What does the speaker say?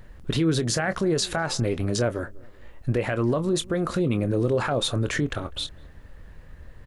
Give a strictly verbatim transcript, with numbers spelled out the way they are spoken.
But he was exactly as fascinating as ever, and they had a lovely spring cleaning in the little house on the treetops.